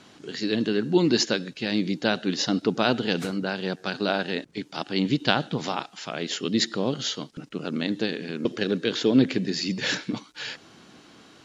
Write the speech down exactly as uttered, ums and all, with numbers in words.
presidente del Bundestag, che ha invitato il Santo Padre ad andare a parlare. Il Papa è invitato, va, fa il suo discorso, naturalmente eh, per le persone che desiderano